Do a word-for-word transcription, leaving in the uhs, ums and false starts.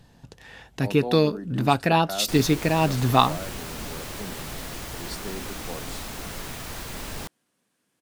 tak je to dva krát čtyři krát dva.